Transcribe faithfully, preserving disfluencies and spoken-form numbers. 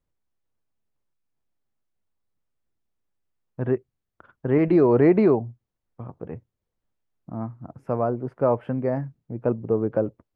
रे, radio radio. बाप रे। हाँ हाँ, सवाल तो उसका ऑप्शन क्या है, विकल्प दो विकल्प।